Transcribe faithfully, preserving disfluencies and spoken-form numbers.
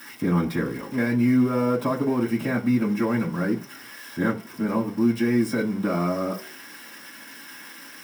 in Ontario. And you uh, talk about if you can't beat them, join them, right? Yeah. You know, the Blue Jays and uh,